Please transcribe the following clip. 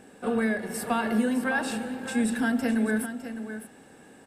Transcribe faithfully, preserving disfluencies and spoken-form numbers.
aware spot healing brush. Choose content aware content aware.